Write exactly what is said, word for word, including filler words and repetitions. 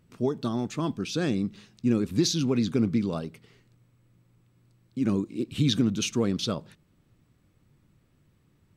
support Donald Trump are saying, you know, if this is what he's going to be like, you know, he's going to destroy himself.